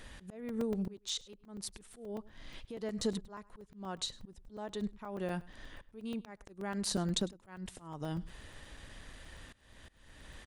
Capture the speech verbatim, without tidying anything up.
the very room which, eight months before, he had entered black with mud, with blood and powder, bringing back the grandson to the grandfather.